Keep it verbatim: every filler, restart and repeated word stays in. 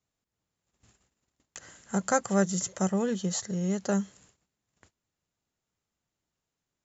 а как вводить пароль если это